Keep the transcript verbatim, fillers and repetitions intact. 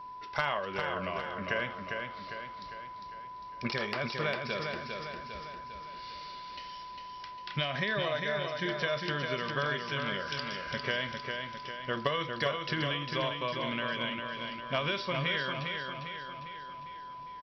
power there or not, okay? Okay, okay, okay. Okay, that's for that tester. Now here what I got is two testers that are very similar, okay? They're both got two leads off of them and everything. Now this one here,